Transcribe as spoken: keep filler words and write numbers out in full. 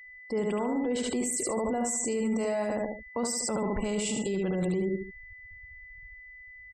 Der Don durchfließt die Oblast, die in der osteuropäischen Ebene liegt.